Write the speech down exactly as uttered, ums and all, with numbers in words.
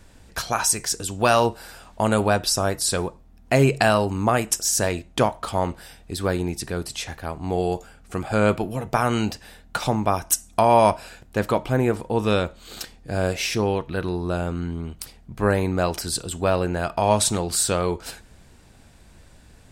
classics as well on her website, so a l might say dot com is where you need to go to check out more from her. But what a band Combat are. They've got plenty of other uh, short little um, brain melters as well in their arsenal, so